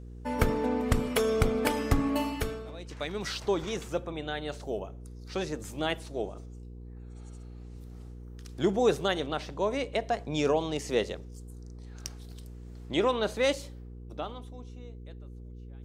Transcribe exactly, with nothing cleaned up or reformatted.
Давайте поймем, что есть запоминание слова. Что значит знать слово? Любое знание в нашей голове – это нейронные связи. Нейронная связь в данном случае – это звучание.